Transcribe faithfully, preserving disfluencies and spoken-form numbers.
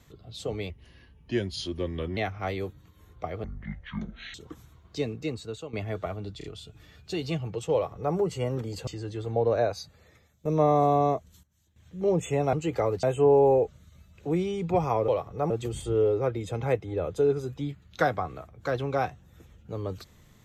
寿命，电池的能量还有百分之九十，电电池的寿命还有百分之九十，这已经很不错了。那目前里程其实就是 Model S， 那么目前来最高的来说，唯一不好的了，那么就是它里程太低了，这个是低盖版的，盖中盖，那么。